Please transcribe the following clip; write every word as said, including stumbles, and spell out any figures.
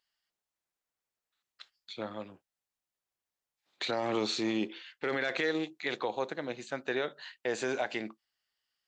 Claro. Claro, sí. Pero mira que el, que el cojote que me dijiste anterior, ese aquí en